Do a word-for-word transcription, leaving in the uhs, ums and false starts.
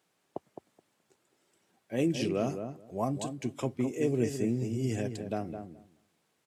Angela wanted to copy everything he had done.